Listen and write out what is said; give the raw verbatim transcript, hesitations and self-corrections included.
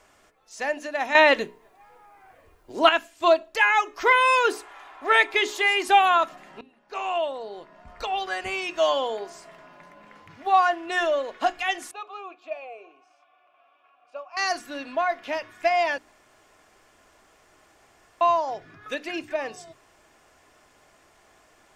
Sends it ahead. Left foot down, Cruz! Ricochets off. Goal! Golden Eagles! one nil against the Blue Jays. So as the Marquette fans ball, the defense